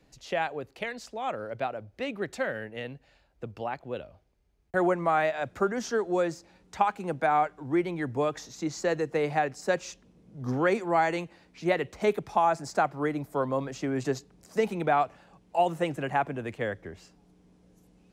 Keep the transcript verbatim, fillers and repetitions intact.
to chat with Karen Slaughter about a big return in The Black Widow. When my uh, producer was talking about reading your books, she said that they had such great writing. She had to take a pause and stop reading for a moment. She was just thinking about all the things that had happened to the characters.